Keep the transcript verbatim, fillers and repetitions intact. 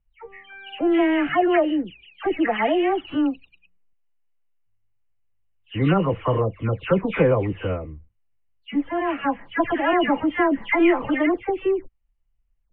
إن حلوة كتب علي اسمي. لماذا اضطرت نفسك يا وسام؟ بصراحة لقد أراد حسام أن يأخذ نفسي